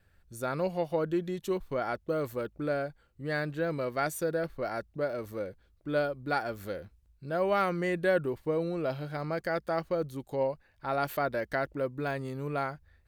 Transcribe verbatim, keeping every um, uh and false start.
Zãnuxɔxɔ ɖiɖi tso ƒe akpe eve kple wuiadre me va se ɖe ƒe akpe eve kple blaeve, ne woamee ɖe ɖoƒe ŋu le xexea me katã ƒe dukɔ alafa ɖeka kple blaenyi nu la,